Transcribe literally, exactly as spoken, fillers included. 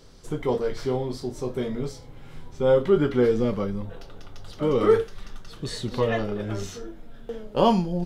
Cette contraction sur certains muscles. C'est un peu déplaisant par exemple. C'est pas, euh, c'est pas super à l'aise. Oh mon